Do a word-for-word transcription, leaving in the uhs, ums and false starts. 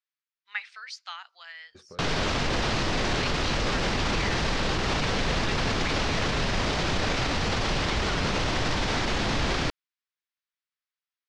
My first thought was, like,